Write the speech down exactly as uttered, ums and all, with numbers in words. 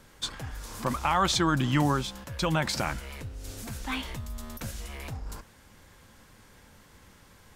From our sewer to yours, till next time. Bye.